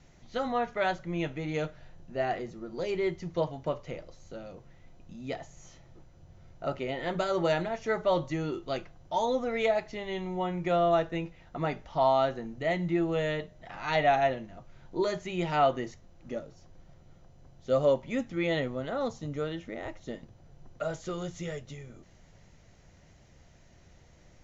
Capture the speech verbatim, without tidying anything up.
so much for asking me a video that is related to Flufflepuff Tales. So, yes. Okay, and, and by the way, I'm not sure if I'll do, like, all of the reaction in one go. I think I might pause and then do it. I, I don't know. Let's see how this goes. So, hope you three and everyone else enjoy this reaction. Uh, so let's see how I do.